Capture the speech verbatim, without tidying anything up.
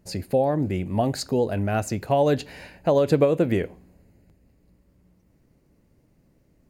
Forum, the Munk School and Massey College. Hello to both of you.